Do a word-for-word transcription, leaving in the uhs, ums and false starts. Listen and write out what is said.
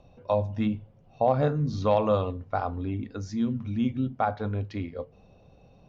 of the Hohenzollern family assumed legal paternity of